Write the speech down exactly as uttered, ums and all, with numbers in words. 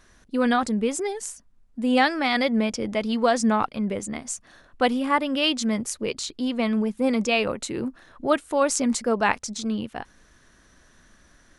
You are not in business? The young man admitted that he was not in business, but he had engagements which, even within a day or two, would force him to go back to Geneva.